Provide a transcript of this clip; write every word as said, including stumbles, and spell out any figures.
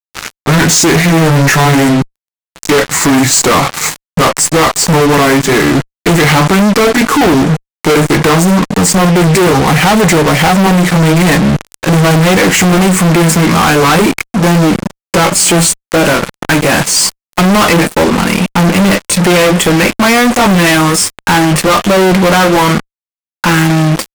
I don't sit here and try and get free stuff. That's, that's not what I do. If it happened, that'd be cool. But if it doesn't, that's not a big deal. I have a job, I have money coming in. And if I made extra money from doing something that I like, then that's just better, I guess. I'm not in it for the money. I'm in it to be able to make my own thumbnails and to upload what I want and